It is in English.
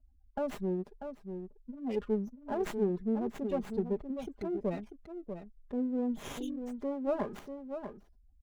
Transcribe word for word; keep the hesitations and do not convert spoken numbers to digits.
Oswald, Oswald, no, it was Oswald who had suggested that we should go there. There was, there was, there was.